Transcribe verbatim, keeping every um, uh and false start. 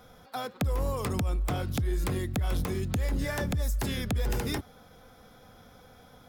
Оторван от жизни каждый день, я весь тебе. И